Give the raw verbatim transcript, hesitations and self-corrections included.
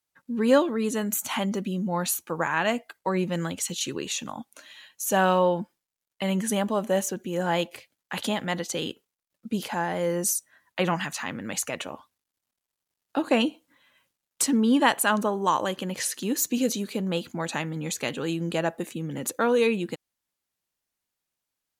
Real reasons tend to be more sporadic or even like situational. So an example of this would be like, I can't meditate because I don't have time in my schedule. Okay. To me, that sounds a lot like an excuse because you can make more time in your schedule. You can get up a few minutes earlier. You can